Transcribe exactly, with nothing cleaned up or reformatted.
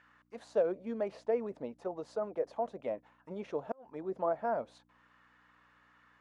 If so, you may stay with me till the sun gets hot again, and you shall help me with my house."